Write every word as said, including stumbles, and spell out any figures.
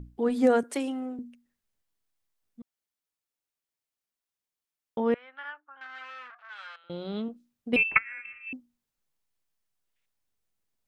อุ๊ยเยอะจริงอุ๊ยน่าไปอืมดี